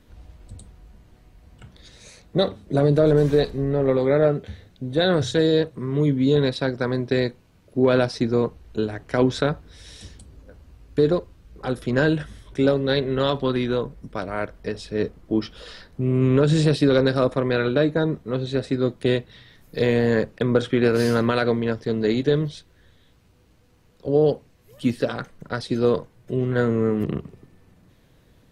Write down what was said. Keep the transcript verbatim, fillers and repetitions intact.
No, lamentablemente no lo lograron. Ya no sé muy bien exactamente cuál ha sido la causa, pero al final Cloud nueve no ha podido parar ese push. No sé si ha sido que han dejado farmear el Lycan, no sé si ha sido que eh, Ember Spirit ha tenido una mala combinación de ítems, o quizá ha sido una,